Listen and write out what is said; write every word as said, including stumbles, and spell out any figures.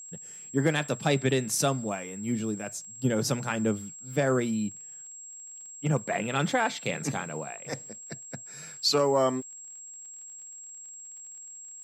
you're going to have to pipe it in some way. And usually that's, you know, some kind of very, you know, banging on trash cans kind of way. So, um,